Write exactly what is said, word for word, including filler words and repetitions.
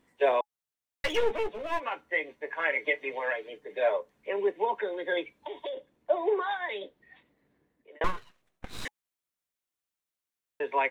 So I use those warm-up things to kind of get me where I need to go. And with Walker, it was like, oh, oh my! You know? It's like